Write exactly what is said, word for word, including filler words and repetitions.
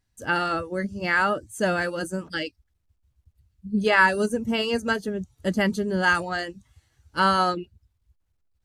uh, working out, so I wasn't like, yeah, I wasn't paying as much of attention to that one. Um,